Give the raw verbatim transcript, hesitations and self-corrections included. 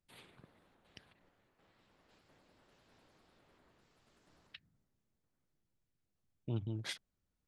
嗯哼。